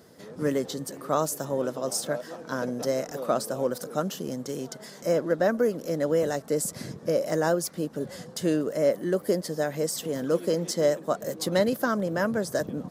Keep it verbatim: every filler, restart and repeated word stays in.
religions across the whole of Ulster and uh, across the whole of the country indeed. Uh, remembering in a way like this uh, allows people to uh, look into their history and look into what, to many family members that